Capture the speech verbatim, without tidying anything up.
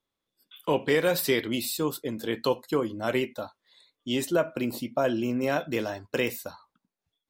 Opera servicios entre Tokio y Narita, y es la principal línea de la empresa.